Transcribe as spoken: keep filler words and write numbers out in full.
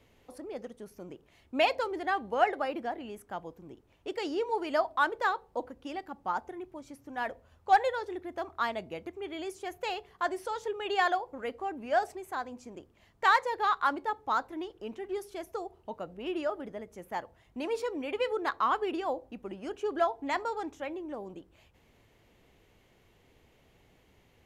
ఎదురు చూస్తుంది. మే తొమ్మిదిన వరల్డ్ వైడ్ గా రిలీజ్ కాబోతుంది. ఇక ఈ మూవీలో అమితాబ్ ఒక కీలక పాత్రని పోషిస్తున్నాడు. కొన్ని రోజుల క్రితం ఆయన గెటప్ ని రిలీజ్ చేస్తే అది సోషల్ మీడియాలో రికార్డ్ వ్యూస్ ని సాధించింది. తాజాగా అమితాబ్ పాత్రని ఇంట్రడ్యూస్ చేస్తూ ఒక వీడియో విడుదల చేశారు. నిమిషం నిడివి ఉన్న ఆ వీడియో ఇప్పుడు యూట్యూబ్ లో నెంబర్ వన్ ట్రెండింగ్ లో ఉంది.